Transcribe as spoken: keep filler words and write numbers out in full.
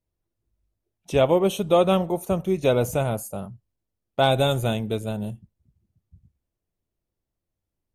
جوابشو دادم گفتم توی جلسه هستم. بعداً زنگ بزنه.